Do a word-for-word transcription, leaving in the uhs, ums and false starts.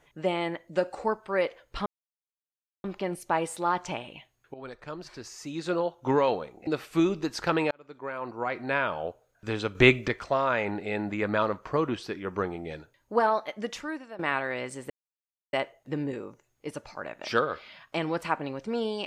than the corporate pumpkin spice latte. Well, when it comes to seasonal growing, the food that's coming out of the ground right now, there's a big decline in the amount of produce that you're bringing in. Well, the truth of the matter is, is that the move is a part of it. Sure. And what's happening with me